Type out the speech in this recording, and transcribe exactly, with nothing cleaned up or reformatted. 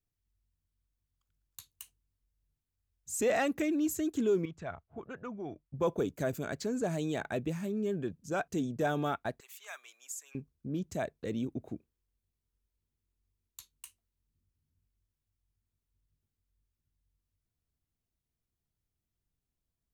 Sai an kai nisan kilomita huɗu ɗigo bakwai kafin a canza hanya a bi hanyar da za ta yi dama a tafiya mai nisan mita ɗari uku.